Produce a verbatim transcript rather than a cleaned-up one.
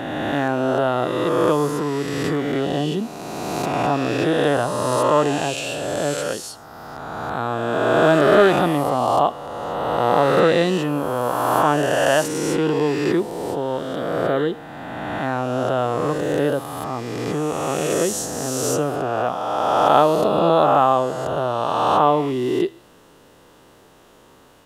and uh, it goes through the tubular engine. Um, yeah, starting at X-rays. Um, when the current coming from up, our engine will find the best suitable tube for recovery and uh, look at data um, to X-rays and serve it out. I will talk more about uh, how we